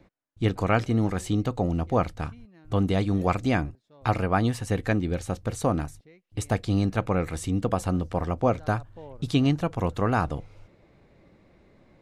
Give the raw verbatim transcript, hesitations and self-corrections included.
y el corral tiene un recinto con una puerta, donde hay un guardián. Al rebaño se acercan diversas personas. Está quien entra por el recinto pasando por la puerta y quien entra por otro lado.